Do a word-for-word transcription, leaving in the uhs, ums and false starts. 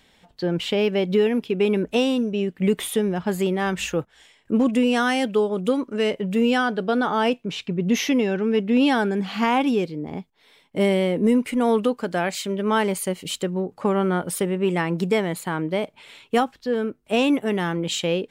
yaptığım şey ve diyorum ki benim en büyük lüksüm ve hazinem şu. Bu dünyaya doğdum ve dünya da bana aitmiş gibi düşünüyorum ve dünyanın her yerine e, mümkün olduğu kadar, şimdi maalesef işte bu korona sebebiyle gidemesem de, yaptığım en önemli şey